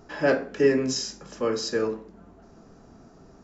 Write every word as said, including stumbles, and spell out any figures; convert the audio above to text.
Hat pins for sale.